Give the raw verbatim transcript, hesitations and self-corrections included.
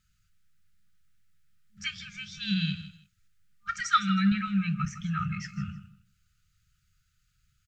ぜひぜひ。ハチさんは何ラーメンが好きなんですか？